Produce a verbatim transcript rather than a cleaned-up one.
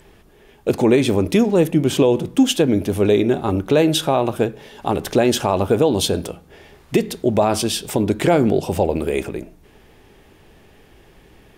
Het college van Tiel heeft nu besloten toestemming te verlenen aan, kleinschalige, aan het kleinschalige wellnesscenter. Dit op basis van de kruimelgevallenregeling.